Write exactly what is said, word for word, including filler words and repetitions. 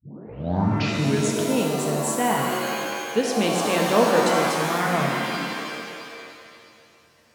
to his kings and said, "This may stand over till tomorrow."